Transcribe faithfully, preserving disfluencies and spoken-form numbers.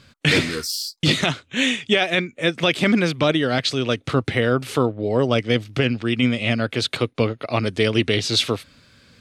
in this. Yeah. Yeah. And it, like him and his buddy are actually like prepared for war. Like they've been reading the anarchist cookbook on a daily basis for